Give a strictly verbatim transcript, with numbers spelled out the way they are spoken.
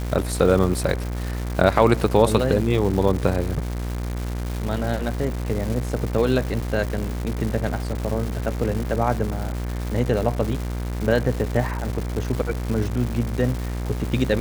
الف سلامه من ساعتها. حاولت تتواصل والله تاني والموضوع انتهى يعني. ما انا انا فاكر يعني، لسه كنت اقول لك انت كان يمكن ده كان احسن قرار انت خدته، لان انت بعد ما نهيت العلاقه دي بدات ترتاح. انا كنت بشوفك مشدود جدا، كنت بتيجي